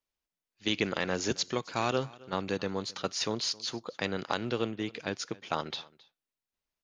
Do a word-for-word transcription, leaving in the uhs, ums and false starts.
Wegen einer Sitzblockade nahm der Demonstrationszug einen anderen Weg als geplant.